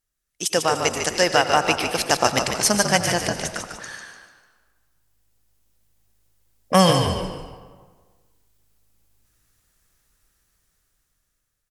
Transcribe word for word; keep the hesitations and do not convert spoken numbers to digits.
一晩目で、例えばバーベキューが二晩目とか、そんな感じだったんですか？うん。